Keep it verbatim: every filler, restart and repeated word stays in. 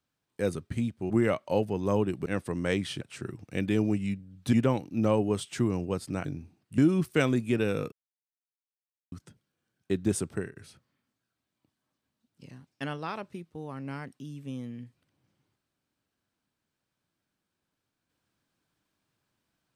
as a people, we are overloaded with information. True. And then when you do, you don't know what's true and what's not. And you finally get a, it disappears. Yeah. And a lot of people are not even